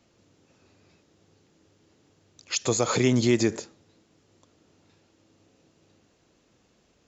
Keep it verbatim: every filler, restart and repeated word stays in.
что за хрень едет